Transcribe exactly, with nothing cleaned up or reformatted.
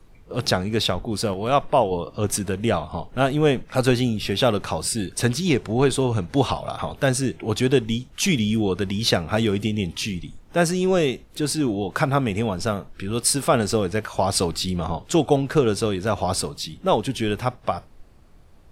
我讲一个小故事，我要爆我儿子的料齁。那因为他最近学校的考试成绩也不会说很不好啦齁，但是我觉得离距离我的理想还有一点点距离。但是因为就是我看他每天晚上比如说吃饭的时候也在滑手机嘛齁，做功课的时候也在滑手机，那我就觉得他把